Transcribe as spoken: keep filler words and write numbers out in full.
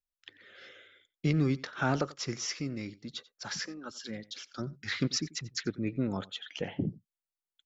Энэ үед хаалга цэлсхийн нээгдэж засгийн газрын ажилтан эрхэмсэг цэмцгээр нэгэн орж ирлээ.